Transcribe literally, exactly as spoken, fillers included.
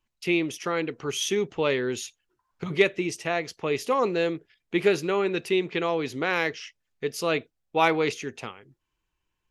teams trying to pursue players who get these tags placed on them, because knowing the team can always match, it's like, why waste your time?